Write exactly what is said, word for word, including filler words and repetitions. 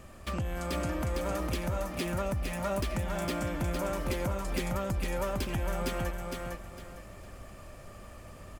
Never ever give up, give up, give up, never ever give up, give up, give up, never.